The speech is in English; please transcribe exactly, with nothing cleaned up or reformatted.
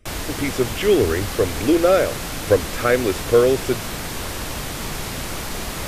A piece of jewelry from Blue Nile, from timeless pearls to